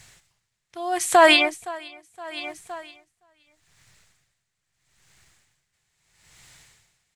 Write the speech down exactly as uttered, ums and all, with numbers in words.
Todo está bien, está bien, está bien, está bien.